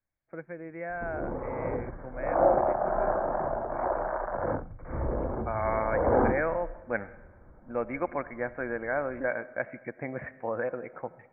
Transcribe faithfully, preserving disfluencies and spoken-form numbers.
Preferiría eh, comer Ah, yo creo, bueno, lo digo porque ya soy delgado, ya así que tengo ese poder de comer.